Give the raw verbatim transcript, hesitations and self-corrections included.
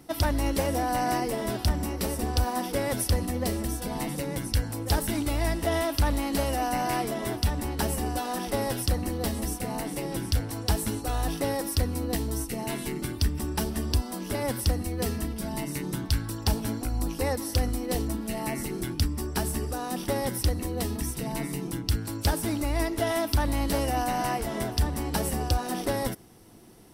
fanelekayo asibahle selibe nesihle sasinyente fanelekayo asibahle selibe nesihle asibahle selibe nesihle angimuhle selibe nesihle angimuhle selibe nesihle asibahle selibe nesihle sasinyente fanelekayo asibahle